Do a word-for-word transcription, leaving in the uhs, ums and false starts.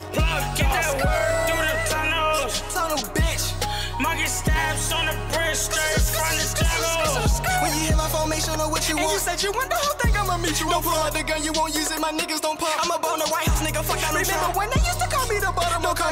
Plug, get that work through the tunnels. Tunnel, bitch. Monkey stabs on the bridge, straight from the jungle. When you hear my formation or what you and want, you said you want the whole thing, I'ma meet you. Don't pull out the gun, you won't use it. My niggas don't pump. I'm up on the White House, nigga. Fuck down the Remember when they used to call me the bottom? No